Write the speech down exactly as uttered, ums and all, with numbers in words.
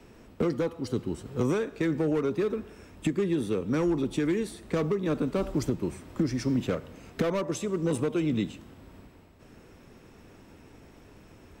është datë kushtetuese. Dhe kemi pohore tjetër që K Q Z me urdhë të qeverisë ka bërë një atentat kushtetues. Ky është shumë i qartë. Ka marrë përshtypjen të mos zbatojë një ligj.